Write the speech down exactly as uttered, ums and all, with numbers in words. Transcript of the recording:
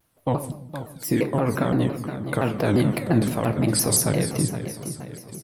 of the organic, Cartelic and Farming Society.